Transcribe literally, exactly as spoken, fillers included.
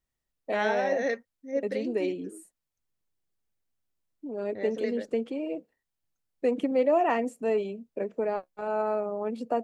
Ah, É, é é de repreendido. leis. Né? Tem Essa que, a gente lembra. tem que, tem que melhorar isso daí, procurar onde está